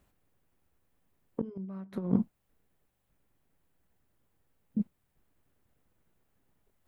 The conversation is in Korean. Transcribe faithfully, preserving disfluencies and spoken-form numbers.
음, 맞아.